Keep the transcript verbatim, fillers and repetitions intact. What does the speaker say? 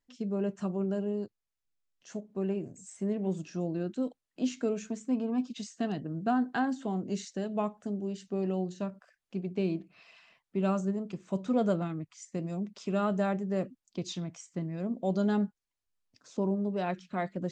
ki böyle tavırları çok böyle sinir bozucu oluyordu. İş görüşmesine girmek hiç istemedim. Ben en son işte baktım bu iş böyle olacak gibi değil. Biraz dedim ki fatura da vermek istemiyorum. Kira derdi de geçirmek istemiyorum. O dönem sorunlu bir erkek arkadaşım